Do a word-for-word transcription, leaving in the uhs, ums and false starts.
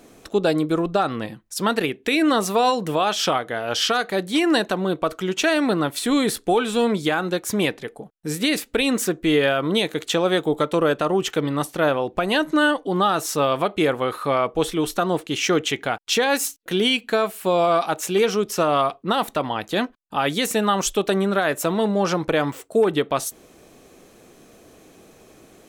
откуда они берут данные. Смотри, ты назвал два шага. Шаг один — это мы подключаем и на всю используем Яндекс.Метрику. Здесь, в принципе, мне, как человеку, который это ручками настраивал, понятно. У нас, во-первых, после установки счетчика часть кликов отслеживается на автомате. А если нам что-то не нравится, мы можем прям в коде поставить